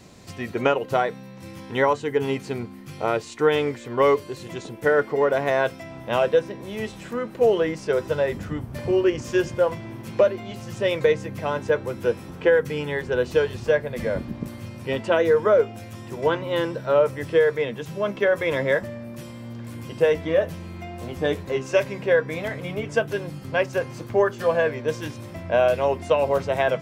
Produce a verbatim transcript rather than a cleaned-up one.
It's the, the metal type. And you're also going to need some uh, string, some rope. This is just some paracord I had. Now it doesn't use true pulleys, so it's not a true pulley system, but it uses the same basic concept with the carabiners that I showed you a second ago. You're going to tie your rope to one end of your carabiner, just one carabiner here. You take it, and you take a second carabiner, and you need something nice that supports real heavy. This is uh, an old sawhorse I had a